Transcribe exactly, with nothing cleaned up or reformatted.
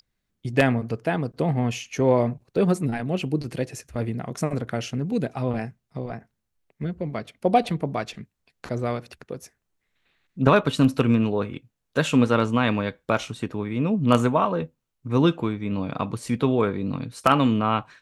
йдемо до теми того, що, хто його знає, може буде третя світова війна. Олександра каже, що не буде, але, але, ми побачимо. Побачимо, побачимо, як казали в тіктоці. Давай почнемо з термінології. Те, що ми зараз знаємо як Першу світову війну, називали Великою війною або Світовою війною станом на